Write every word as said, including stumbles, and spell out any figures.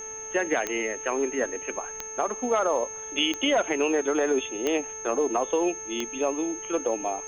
ကြံ့ကြာခြင်းရဲ့အကြောင်းရင်းတစ်ရပ်လည်းဖြစ်ပါတယ်နောက်တစ်ခုကတော့ဒီတရားခိုင်နှုန်းနဲ့လွတ်လဲလို့ရှိရင်ကျွန်တော်တို့နောက်ဆုံးဒီပြည်ထောင်စုလွှတ်တော်မှာ